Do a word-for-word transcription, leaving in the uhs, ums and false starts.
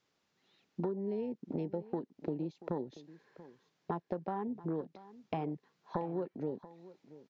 Boon Lay Neighbourhood Police Post, Martaban Road and Howard Road.